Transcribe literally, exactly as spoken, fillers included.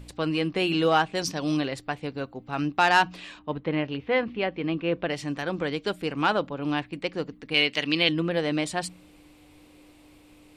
correspondiente y lo hacen según el espacio que ocupan. Para obtener licencia tienen que presentar un proyecto firmado por un arquitecto que determine el número de mesas